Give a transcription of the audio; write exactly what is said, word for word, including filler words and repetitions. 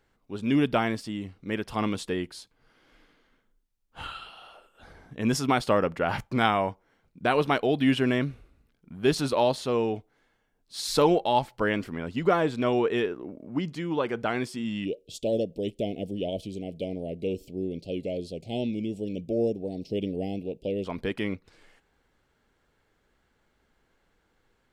was new to Dynasty, made a ton of mistakes. And this is my startup draft. Now, that was my old username. This is also so off-brand for me. Like, you guys know, it. we do like a Dynasty startup breakdown every offseason I've done where I go through and tell you guys like how I'm maneuvering the board, where I'm trading around, what players I'm picking.